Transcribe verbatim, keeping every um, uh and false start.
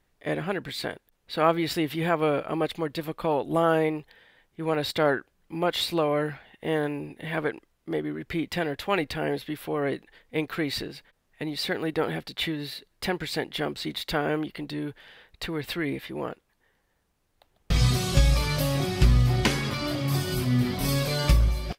at one hundred percent. So obviously if you have a, a much more difficult line, you want to start much slower and have it maybe repeat ten or twenty times before it increases. And you certainly don't have to choose ten percent jumps each time. You can do two or three if you want.